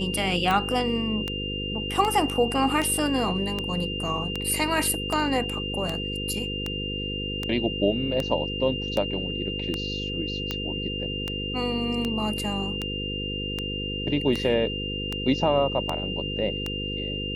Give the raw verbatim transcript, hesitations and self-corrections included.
이제 약은 뭐 평생 복용할 수는 없는 거니까 생활 습관을 바꿔야겠지. 그리고 몸에서 어떤 부작용을 일으킬 수 있을지 모르기 때문에. 음, 맞아. 그리고 이제 의사가 말한 건데 이게